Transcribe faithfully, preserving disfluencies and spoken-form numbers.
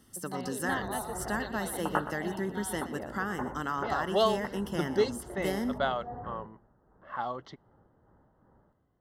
Festival desserts. Start by saving thirty-three percent with Prime on all yeah, body well, care and candles. The big thing then, about um, how to